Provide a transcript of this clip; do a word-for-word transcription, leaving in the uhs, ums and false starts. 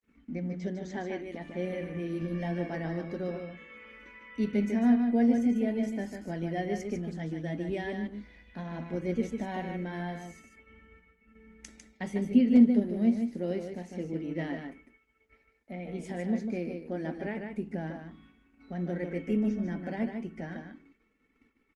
de mucho no saber qué hacer, de ir de un lado para otro, y pensaba cuáles serían estas cualidades que nos ayudarían a poder estar más, a sentir dentro nuestro esta seguridad. Eh, y sabemos que con la práctica, cuando repetimos una práctica,